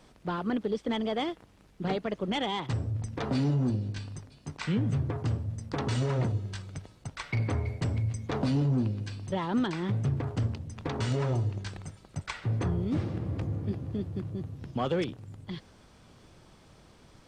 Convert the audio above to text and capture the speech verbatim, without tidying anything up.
బామ్మని పిలుస్తున్నాను కదా, భయపడకున్నారా? రామ్మా. మాధవి,